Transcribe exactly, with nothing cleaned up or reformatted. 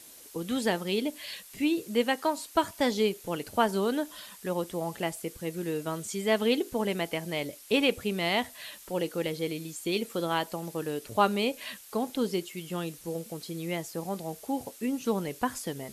au douze avril, puis des vacances partagées pour les trois zones. Le retour en classe est prévu le vingt-six avril pour les maternelles et les primaires. Pour les collèges et les lycées, il faudra attendre le trois mai. Quant aux étudiants, ils pourront continuer à se rendre en cours une journée par semaine.